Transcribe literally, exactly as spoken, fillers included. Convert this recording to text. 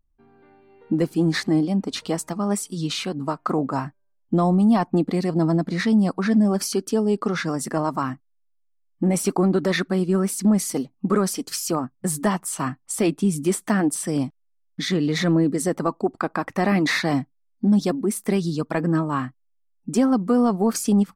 До финишной ленточки оставалось еще два круга. Но у меня от непрерывного напряжения уже ныло все тело и кружилась голова. На секунду даже появилась мысль бросить все, сдаться, сойти с дистанции. Жили же мы без этого кубка как-то раньше. Но я быстро ее прогнала. Дело было вовсе не в